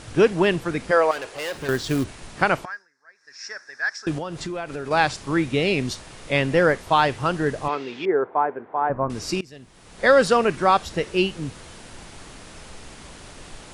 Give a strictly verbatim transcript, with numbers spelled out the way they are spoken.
Good win for the Carolina Panthers, who kind of finally right the ship. They've actually won two out of their last three games, and they're at five hundred on the year, five and five on the season. Arizona drops to eight and